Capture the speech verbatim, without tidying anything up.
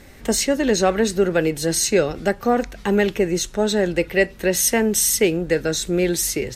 Adaptació de les obres d'urbanització d'acord amb el que disposa el Decret tres-cents cinc de dos mil sis.